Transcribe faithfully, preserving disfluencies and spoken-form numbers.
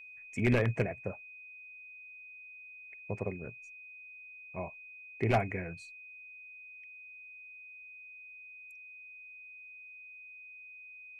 تقيلة، أنت لعبتها الفترة اللي فاتت؟ أه، تقيلة على الجهاز.